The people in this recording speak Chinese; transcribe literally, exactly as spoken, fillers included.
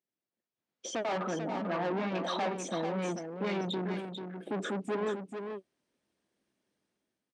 孝顺的，然后愿意掏钱，愿意愿意就是就是付出精力。